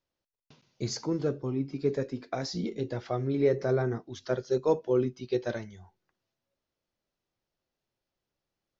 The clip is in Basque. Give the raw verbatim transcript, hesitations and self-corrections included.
Hizkuntza politiketatik hasi eta familia eta lana uztartzeko politiketaraino.